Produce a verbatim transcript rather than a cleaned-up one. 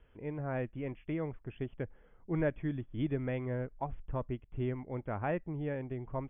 Inhalt, die Entstehungsgeschichte und natürlich jede Menge Off-Topic-Themen unterhalten hier in den kommenden